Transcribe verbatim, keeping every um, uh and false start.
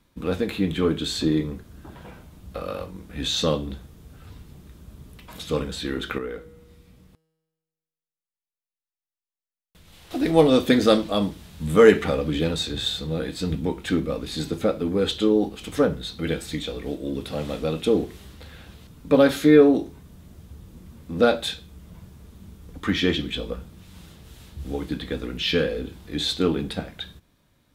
But I think he enjoyed just seeing um, his son starting a serious career. I think one of the things I'm, I'm very proud of with Genesis, and it's in the book too about this, is the fact that we're still, still friends. We don't see each other all, all the time like that at all. But I feel that appreciation of each other, what we did together and shared, is still intact.